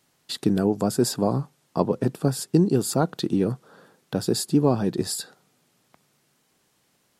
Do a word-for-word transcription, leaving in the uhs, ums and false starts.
Nicht genau, was es war, aber etwas in ihr sagte ihr, dass es die Wahrheit ist.